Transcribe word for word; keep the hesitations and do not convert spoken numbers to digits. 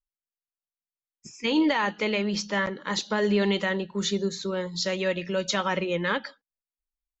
Zein da telebistan aspaldi honetan ikusi duzuen saiorik lotsagarrienak?